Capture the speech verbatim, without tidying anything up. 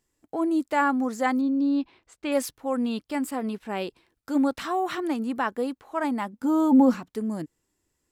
Anita मुरजानीनि stage फ'रनि केन्सारनिफ्राय गोमोथाव हामनायनि बागै फरायना गोमोहाबदोंमोन।